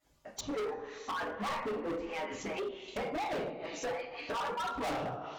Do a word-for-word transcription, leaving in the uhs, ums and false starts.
to unpacking the D N C, admitting and saying, I want Russia.